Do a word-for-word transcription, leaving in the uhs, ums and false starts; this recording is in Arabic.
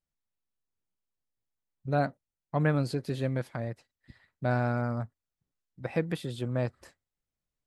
لا، عمري ما نزلت جيم في حياتي. ما بحبش الجيمات.